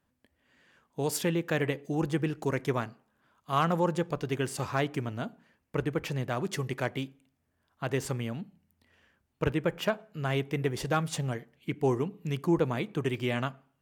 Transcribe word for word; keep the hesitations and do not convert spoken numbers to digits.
ഓസ്ട്രേലിയക്കാരുടെ ഊർജ്ജ ബിൽ കുറയ്ക്കുവാൻ ആണവോർജ്ജ പദ്ധതികൾ സഹായിക്കുമെന്ന് പ്രതിപക്ഷ നേതാവ് ചൂണ്ടിക്കാട്ടി. അതേസമയം പ്രതിപക്ഷ നയത്തിന്റെ വിശദാംശങ്ങൾ ഇപ്പോഴും നിഗൂഢമായി തുടരുകയാണ്.